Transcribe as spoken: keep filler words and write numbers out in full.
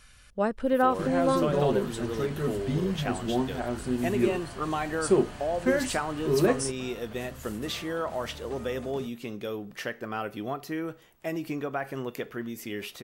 Why put it off any longer? And again, reminder, so, all first, these challenges from the event from this year are still available. You can go check them out if you want to, and you can go back and look at previous years too.